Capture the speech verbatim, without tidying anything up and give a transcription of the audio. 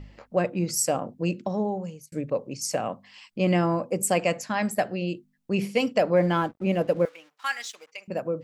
what you sow. We always reap what we sow. You know, it's like at times that we we think that we're not, you know, that we're being punished, or we think that we're